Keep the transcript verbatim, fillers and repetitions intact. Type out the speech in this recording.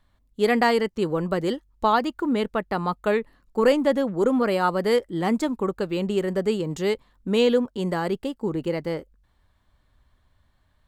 இரண்டாயிரத்தி ஒன்பதில் பாதிக்கும் மேற்பட்ட மக்கள் குறைந்தது ஒரு முறையாவது லஞ்சம் கொடுக்க வேண்டியிருந்தது என்று மேலும் இந்த அறிக்கை கூறுகிறது.